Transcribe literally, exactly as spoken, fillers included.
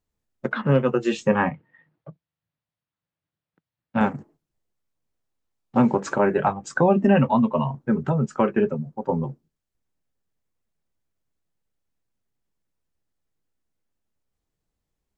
髪の形してない。うん。何個使われてる、あ、使われてないのもあんのかな。でも多分使われてると思う、ほとんど。